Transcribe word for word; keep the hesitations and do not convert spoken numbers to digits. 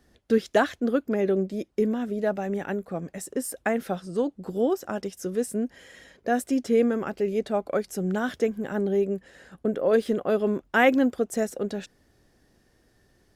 durchdachten Rückmeldungen, die immer wieder bei mir ankommen. Es ist einfach so großartig zu wissen, dass die Themen im Atelier Talk euch zum Nachdenken anregen und euch in eurem eigenen Prozess unterstützen.